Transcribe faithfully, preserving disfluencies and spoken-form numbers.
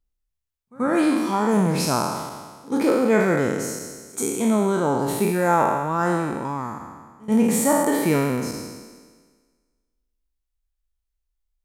Where are you hard on yourself? Look at whatever it is. Dig in a little to figure out why you are. Then accept the feelings.